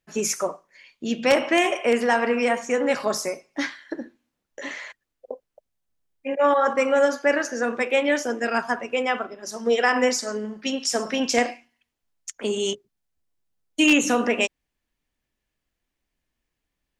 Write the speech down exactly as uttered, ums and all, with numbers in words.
Francisco. Y Pepe es la abreviación de José. Tengo, tengo dos perros que son pequeños, son de raza pequeña porque no son muy grandes, son, pin, son pincher y sí, son pequeños.